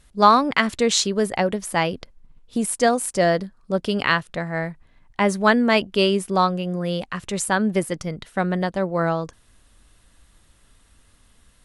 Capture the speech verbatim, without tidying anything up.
Long after she was out of sight, he still stood, looking after her, as one might gaze longingly after some visitant from another world.